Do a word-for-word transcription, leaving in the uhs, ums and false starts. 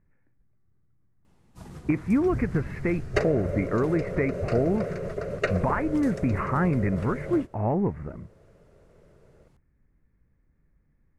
If you look at the state polls, the early state polls, Biden is behind in virtually all of them.